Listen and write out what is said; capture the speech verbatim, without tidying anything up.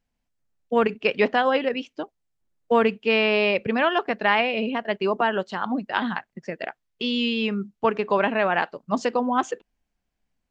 porque yo he estado ahí y lo he visto, porque primero lo que trae es atractivo para los chamos y tal, ajá, etcétera. Y porque cobras re barato. No sé cómo hace,